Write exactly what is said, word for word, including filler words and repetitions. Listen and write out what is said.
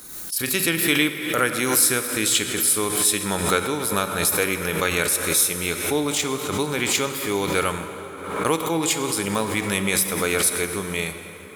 Святитель Филипп родился в тысяча пятьсот седьмом году в знатной старинной боярской семье Колычевых и был наречен Федором. Род Колычевых занимал видное место в Боярской думе